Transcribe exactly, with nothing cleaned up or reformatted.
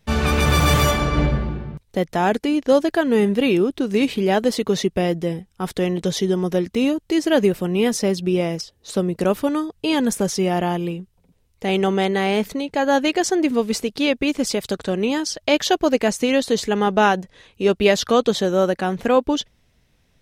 Τετάρτη, δώδεκα Νοεμβρίου του δύο χιλιάδες είκοσι πέντε. Αυτό είναι το σύντομο δελτίο της ραδιοφωνίας ες μπι ες. Στο μικρόφωνο η Αναστασία Ράλη. Τα Ηνωμένα Έθνη καταδίκασαν την φοβιστική επίθεση αυτοκτονίας έξω από δικαστήριο στο Ισλαμαμπάντ, η οποία σκότωσε δώδεκα ανθρώπους